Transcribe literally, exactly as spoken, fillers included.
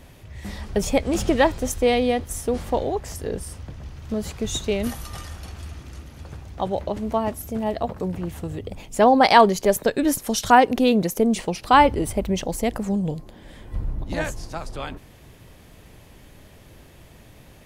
Also ich hätte nicht gedacht, dass der jetzt so verurkst ist. Muss ich gestehen. Aber offenbar hat es den halt auch irgendwie verwirrt. Sagen wir mal ehrlich, der ist in der übelst verstrahlten Gegend. Dass der nicht verstrahlt ist, hätte mich auch sehr gewundert. Jetzt hast du ein...